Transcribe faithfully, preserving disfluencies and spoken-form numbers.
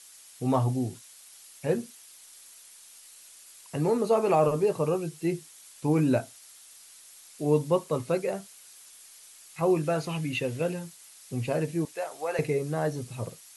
ومهجور. حلو. المهم صاحب العربية قررت ايه، تقول لا وتبطل فجأة. حاول بقى صاحبي يشغلها ومش عارف ايه وبتاع، ولا كأنها عايزة تتحرك.